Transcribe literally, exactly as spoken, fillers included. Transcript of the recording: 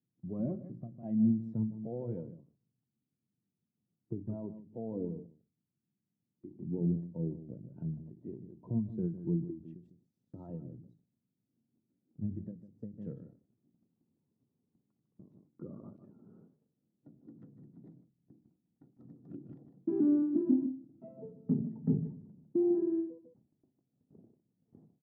work, but I need some oil. Without oil, it won't open, and the concert will be just silent. Maybe that's better. Oh, God.